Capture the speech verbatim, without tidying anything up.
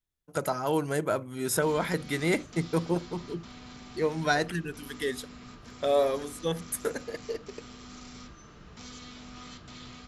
قطع اول ما يبقى بيساوي واحد جنيه يقوم يقوم باعت لي نوتيفيكيشن. اه بالظبط.